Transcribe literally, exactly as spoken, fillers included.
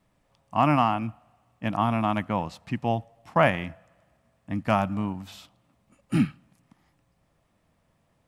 On and on, and on and on it goes. People pray, and God moves.